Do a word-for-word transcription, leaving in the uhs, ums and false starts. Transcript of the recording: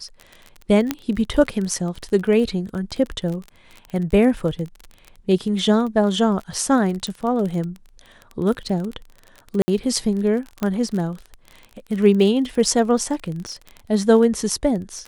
steps. Then he betook himself to the grating on tiptoe and barefooted, making Jean Valjean a sign to follow him, looked out, laid his finger on his mouth, and remained for several seconds, as though in suspense,